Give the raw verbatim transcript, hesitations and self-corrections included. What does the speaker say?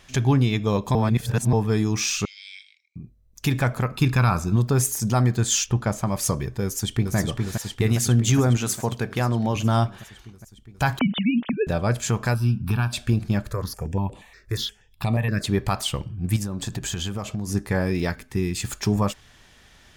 szczególnie jego kołanie rozmowy już kilka, kilka razy. No to jest, dla mnie to jest sztuka sama w sobie, to jest coś pięknego. Ja nie sądziłem, że z fortepianu można takie dźwięki wydawać, przy okazji grać pięknie aktorsko, bo wiesz, kamery na ciebie patrzą, widzą, czy ty przeżywasz muzykę, jak ty się wczuwasz.